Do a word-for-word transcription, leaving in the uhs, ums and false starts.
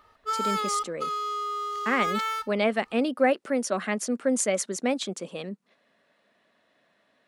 in history. And whenever any great prince or handsome princess was mentioned to him,